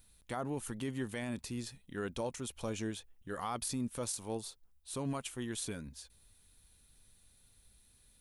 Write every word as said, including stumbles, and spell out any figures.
God will forgive your vanities, your adulterous pleasures, your obscene festivals, so much for your sins.